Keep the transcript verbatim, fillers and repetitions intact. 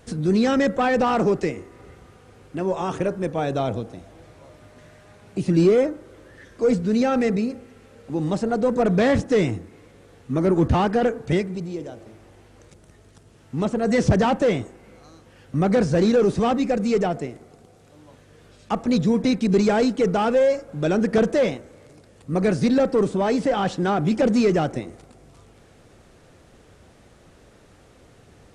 दुनिया में पायदार होते हैं न वो आखिरत में पायदार होते हैं। इसलिए को इस दुनिया में भी वो मसनदों पर बैठते हैं मगर उठाकर फेंक भी दिए जाते हैं। मसनदें सजाते हैं मगर जलील और रुसवा भी कर दिए जाते हैं। अपनी झूठी किबरियाई के दावे बुलंद करते हैं मगर जिल्लत और रुसवाई से आशना भी कर दिए जाते हैं।